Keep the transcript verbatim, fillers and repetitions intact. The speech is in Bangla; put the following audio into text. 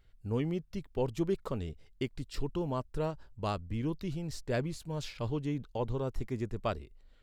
নৈমিত্তিক পর্যবেক্ষণে, একটি ছোট মাত্রা বা বিরতিহীন স্ট্র্যাবিসমাস সহজেই অধরা থেকে যেতে পারে।